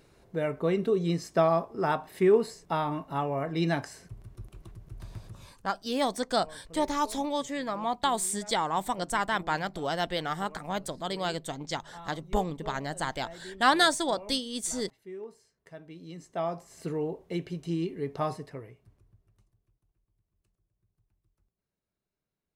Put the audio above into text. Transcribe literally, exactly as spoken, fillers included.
We are going to install LabFuse on our Linux. 然后也有这个，就他要冲过去，然后到死角，然后放个炸弹把人家堵在那边，然后他赶快走到另外一个转角，然后就嘣就把人家炸掉。然后那是我第一次。LabFuse can be installed through apt repository.